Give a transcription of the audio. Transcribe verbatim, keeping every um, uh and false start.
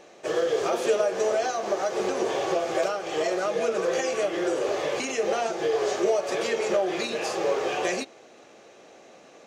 I feel like doing an album, I can do it. And, I, and I'm willing to pay him to do it. He did not want to give me no beats. And he